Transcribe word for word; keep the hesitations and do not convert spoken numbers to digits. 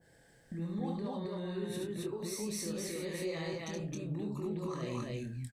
Le mot dormeuse peut aussi se référer à un type de boucle d'oreille.